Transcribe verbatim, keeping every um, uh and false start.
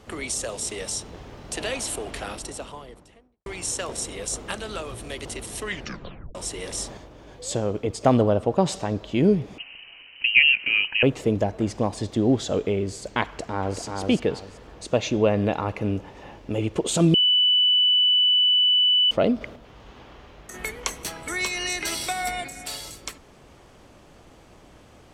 degrees Celsius. Today's forecast is a high of ten degrees Celsius and a low of negative three degrees Celsius. So it's done the weather forecast, thank you. The great thing that these glasses do also is act as, as speakers, especially when I can maybe put some frame.